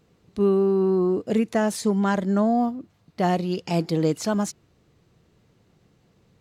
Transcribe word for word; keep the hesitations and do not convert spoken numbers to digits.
Bu Rita Sumarno dari Adelaide. Selamat